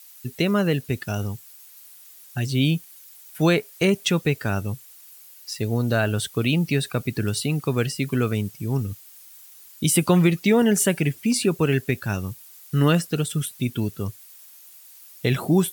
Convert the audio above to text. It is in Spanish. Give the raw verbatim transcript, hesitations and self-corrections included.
el tema del pecado. Allí fue hecho pecado. Segunda a los Corintios capítulo cinco versículo veintiuno. Y se convirtió en el sacrificio por el pecado, nuestro sustituto. El justo